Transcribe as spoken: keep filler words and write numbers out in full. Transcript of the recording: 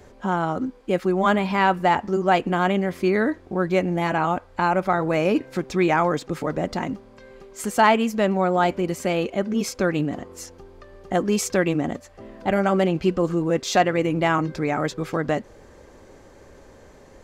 Um, if we want to have that blue light not interfere, we're getting that out, out of our way for three hours before bedtime. Society's been more likely to say at least thirty minutes. At least thirty minutes. I don't know many people who would shut everything down three hours before bed.